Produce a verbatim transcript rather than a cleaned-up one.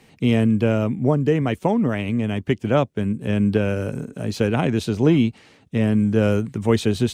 And um, one day my phone rang, and I picked it up, and, and uh, I said, "Hi, this is Lee." And uh, the voice says, "This